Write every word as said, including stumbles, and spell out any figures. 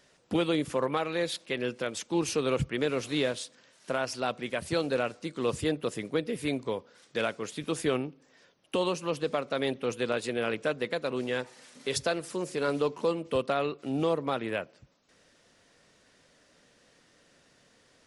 Puedo informarles que en el transcurso de los primeros días, tras la aplicación del artículo ciento cincuenta y cinco de la Constitución, todos los departamentos de la Generalitat de Cataluña están funcionando con total normalidad.